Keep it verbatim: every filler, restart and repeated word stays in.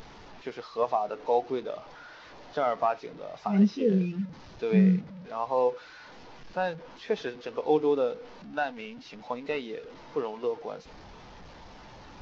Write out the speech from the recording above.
就是合法的、高贵的、正儿八经的法兰西人。对、嗯，然后，但确实整个欧洲的难民情况应该也不容乐观。